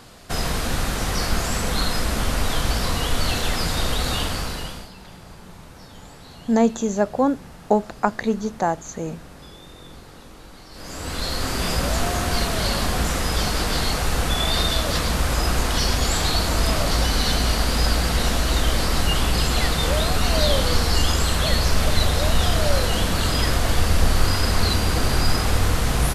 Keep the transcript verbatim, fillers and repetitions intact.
Найти закон об аккредитации.